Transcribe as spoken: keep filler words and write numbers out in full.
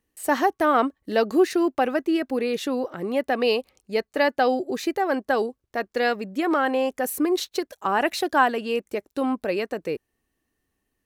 सः तां लघुषु पर्वतीयपुरेषु अन्यतमे, यत्र तौ उषितवन्तौ, तत्र विद्यमाने कस्मिँश्चित् आरक्षकालये त्यक्तुं प्रयतते।